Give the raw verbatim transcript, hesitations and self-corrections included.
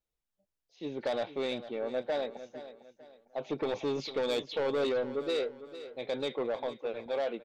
静かな雰囲気の中、なんか暑くも涼しくもないちょうどいい温度で、なんか猫が本当にのらり